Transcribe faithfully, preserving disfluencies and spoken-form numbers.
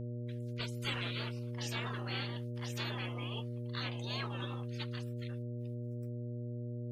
Festival Jean-Noël Jean-René en lien au monde protestant.